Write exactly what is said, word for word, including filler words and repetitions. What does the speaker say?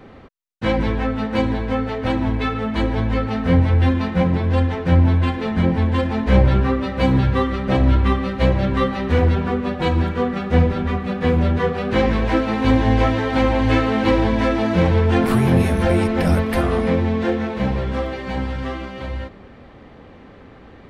premium beat dot com